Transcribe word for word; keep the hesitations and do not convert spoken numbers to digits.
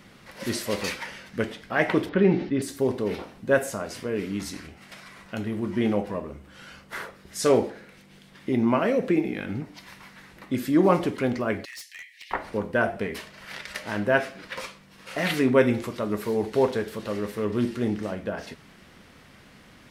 this photo. But I could print this photo that size very easily, and it would be no problem. So, in my opinion, if you want to print like this big or that big, and that every wedding photographer or portrait photographer will print like that,